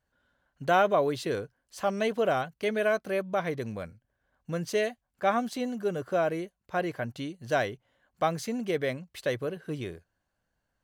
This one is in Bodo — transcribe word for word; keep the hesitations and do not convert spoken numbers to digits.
दा बावैसो सान्नायफोरा केमेरा ट्रेप बाहायदोंमोन, मोनसे गाहामसिन गोनोखोआरि फारिखान्थि जाय बांसिन गेबें फिथायफोर होयो।